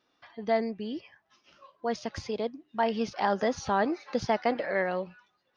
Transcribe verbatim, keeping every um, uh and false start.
Denbigh was succeeded by his eldest son, the second Earl.